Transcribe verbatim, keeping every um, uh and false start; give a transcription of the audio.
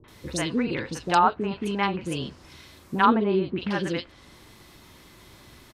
percent readers of Dog Fancy magazine, nominated because of its